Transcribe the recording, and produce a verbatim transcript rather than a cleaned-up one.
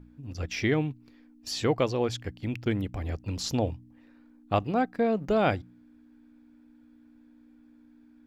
Зачем? Все казалось каким-то непонятным сном. Однако, да,